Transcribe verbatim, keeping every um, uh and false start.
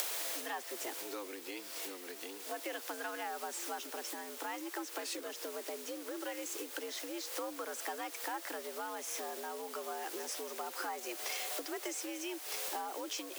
Здравствуйте. Добрый день. Добрый день. Во-первых, поздравляю вас с вашим профессиональным праздником. Спасибо, Спасибо, что в этот день выбрались и пришли, чтобы рассказать, как развивалась налоговая служба Абхазии. Вот в этой связи очень